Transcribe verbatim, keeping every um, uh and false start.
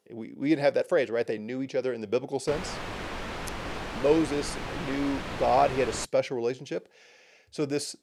we, we have that phrase, right? They knew each other in the biblical sense. Moses knew God. He had a special relationship. So this